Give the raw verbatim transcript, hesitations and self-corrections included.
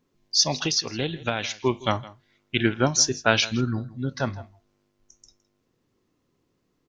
centré sur l'élevage bovin et le vin cépage melon notamment.